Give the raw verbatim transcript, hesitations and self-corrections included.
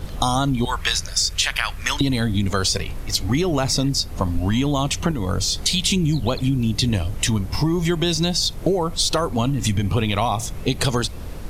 on your business, check out Millionaire University. It's real lessons from real entrepreneurs teaching you what you need to know to improve your business or start one if you've been putting it off. It covers